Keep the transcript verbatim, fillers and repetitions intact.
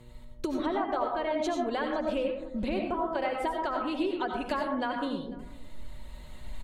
तुम्हाला गावकऱ्यांच्या मुलांमध्ये भेदभाव करायचा काहीही अधिकार नाही।